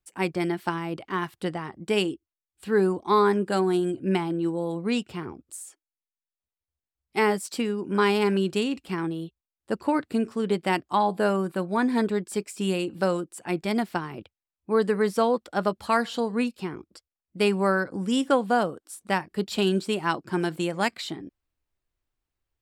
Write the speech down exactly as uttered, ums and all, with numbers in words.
identified after that date through ongoing manual recounts. As to Miami-Dade County, the court concluded that although the one hundred sixty-eight votes identified were the result of a partial recount, they were legal votes that could change the outcome of the election.